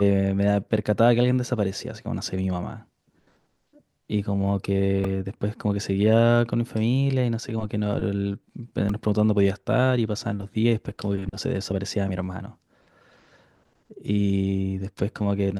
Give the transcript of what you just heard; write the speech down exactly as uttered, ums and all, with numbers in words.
eh, me da- percataba que alguien desaparecía, así como, no sé, mi mamá. Y como que después como que seguía con mi familia y no sé, como que no, el- nos preguntando dónde podía estar y pasaban los días y después como que, no sé, desaparecía mi hermano. Y después como que, no